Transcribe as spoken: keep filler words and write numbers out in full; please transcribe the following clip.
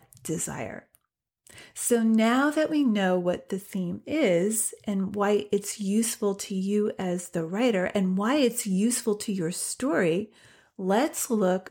desire. So now that we know what the theme is and why it's useful to you as the writer and why it's useful to your story, let's look